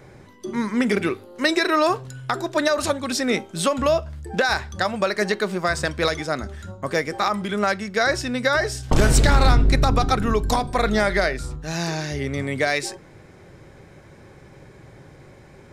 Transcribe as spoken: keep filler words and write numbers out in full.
Minggir dulu, minggir dulu. Aku punya urusanku di sini. Zomblo, dah, kamu balik aja ke Viva S M P lagi sana. Oke, kita ambilin lagi guys, ini guys. Dan sekarang kita bakar dulu kopernya guys. Ah, ini nih guys.